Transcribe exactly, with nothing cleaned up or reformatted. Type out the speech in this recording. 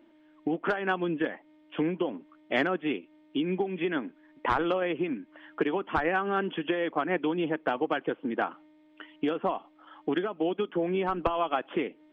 우크라이나 문제, 중동, 에너지, 인공지능, 달러의 힘, 그리고 다양한 주제에 관해 논의했다고 밝혔습니다. 이어서 우리가 모두 동의한 바와 같이